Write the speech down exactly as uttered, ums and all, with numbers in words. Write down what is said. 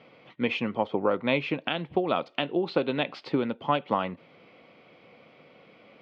Mission Impossible Rogue Nation and Fallout, and also the next two in the pipeline.